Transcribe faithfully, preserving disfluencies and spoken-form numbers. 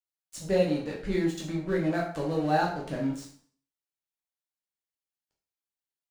It's Betty that appears to be bringing up the little Appletons.